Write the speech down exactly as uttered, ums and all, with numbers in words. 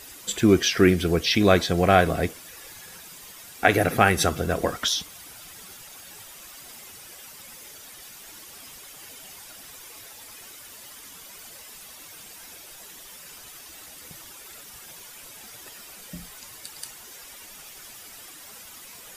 two extremes of what she likes and what I like. I got to find something that works.